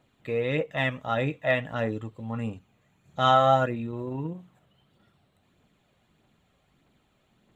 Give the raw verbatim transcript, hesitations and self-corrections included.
K M I N I Rukmini. Are you